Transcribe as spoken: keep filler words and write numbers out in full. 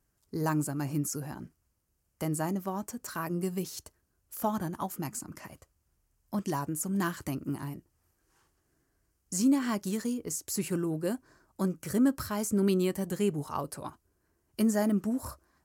langsamer hinzuhören. Denn seine Worte tragen Gewicht, fordern Aufmerksamkeit und laden zum Nachdenken ein. Sina Hagiri ist Psychologe und Grimme-Preis nominierter Drehbuchautor. In seinem Buch